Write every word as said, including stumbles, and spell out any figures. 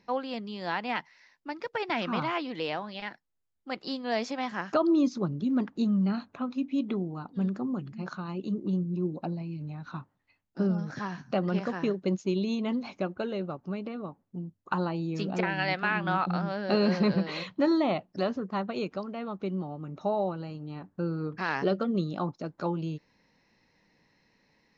เกาหลีเหนือเนี่ยมันก็ไปไหนไม่ค่ะได้อยู่แล้วอย่างเงี้ยเหมือนอิงเลยใช่ไหมคะก็มีส่วนที่มันอิงนะเท่าที่พี่ดูอ่ะอืมันก็เหมือนคมล้ายๆอิงอิงอยู่อะไรอย่างเงี้ยค่ะเออเออค่ะแต่โอเคมันก็ค่ะฟีลเป็นซีรีส์นั่นแหละกับก็เลยแบบไม่ได้แบบอะไรเยอะอะไรอย่างจริงจังอะไรเงี้ยก็ดีมากเนาะเอออืมเออ เออเออ นั่นแหละแล้วสุดท้ายพระเอกก็ได้มาเป็นหมอเหมือนพ่ออะไรอย่างเงี้ยเออค่ะแล้วก็หนีออกจากเกาหลี